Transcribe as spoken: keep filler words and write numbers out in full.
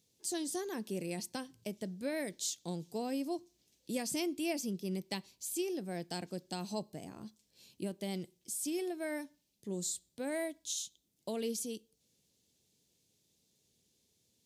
Katsoin sanakirjasta, että birch on koivu ja sen tiesinkin, että silver tarkoittaa hopeaa. Joten silver plus birch olisi